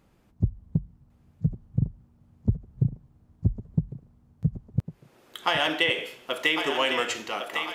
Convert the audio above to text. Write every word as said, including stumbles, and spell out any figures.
Hi, I'm Dave of Dave the Wine Merchant dot com.